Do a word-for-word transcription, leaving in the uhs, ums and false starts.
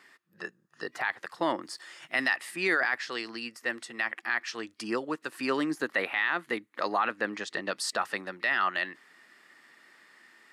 the the Attack of the Clones, and that fear actually leads them to not actually deal with the feelings that they have. They a lot of them just end up stuffing them down, and